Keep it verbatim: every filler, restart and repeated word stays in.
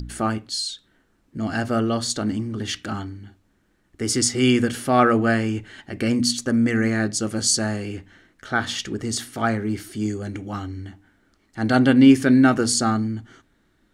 fights, nor ever lost an English gun. This is he that far away, against the myriads of Assaye, clashed with his fiery few and won. And underneath another sun,